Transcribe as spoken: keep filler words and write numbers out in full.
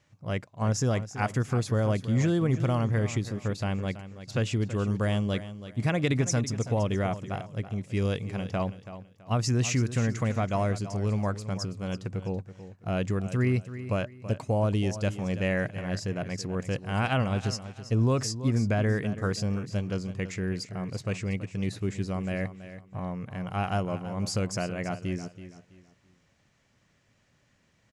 Like, honestly, like, honestly, after like, first after wear, like, wear, usually like, when you put on a pair of shoes for the first time, like, like especially with Jordan Brand, like, you kind of get a good sense of the quality right off the bat. Like, you feel it and kind of tell. Obviously, this shoe is two hundred twenty-five dollars. It's a little more expensive than a typical uh, Jordan three, but the quality is definitely there, and I say that makes it worth it. And I, I don't know, it just, it looks even better in person than it does in pictures, um, especially when you get the new swooshes on there. Um, and I, I love them. I'm so excited I got these.